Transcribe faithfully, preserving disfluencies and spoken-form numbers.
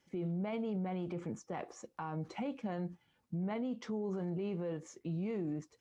been many, many different steps um, taken, many tools and levers used